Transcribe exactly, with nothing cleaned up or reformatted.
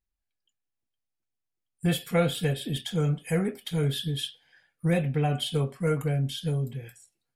This process is termed eryptosis, red blood cell programmed cell death.